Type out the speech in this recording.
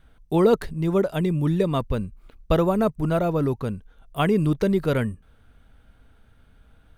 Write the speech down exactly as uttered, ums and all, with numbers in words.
ओळख, निवड आणि मूल्यमापन, परवाना पुनरावलोकन आणि नूतनीकरण.